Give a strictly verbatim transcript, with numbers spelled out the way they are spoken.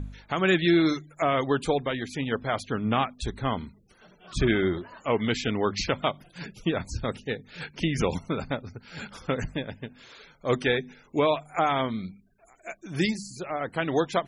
How many of you uh, were told by your senior pastor not to come to a mission workshop? Yes, okay. Kiesel. Okay. Well, um, these uh, kind of workshops